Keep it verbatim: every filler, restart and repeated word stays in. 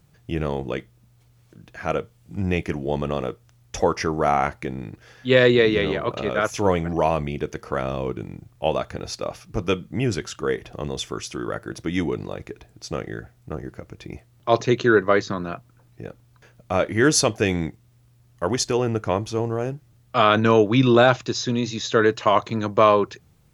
you know, like had a naked woman on a torture rack and yeah, yeah, yeah, you know, yeah. Okay, uh, that's throwing right. raw meat at the crowd and all that kind of stuff. But the music's great on those first three records, but you wouldn't like it. It's not your not your cup of tea. I'll take your advice on that. Yeah. Uh, here's something. Are we still in the comp zone, Ryan? Uh, no, we left as soon as you started talking about